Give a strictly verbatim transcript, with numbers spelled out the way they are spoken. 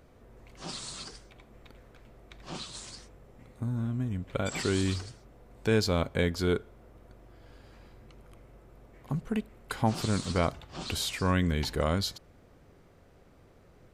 Uh, medium battery. There's our exit. I'm pretty confident about destroying these guys.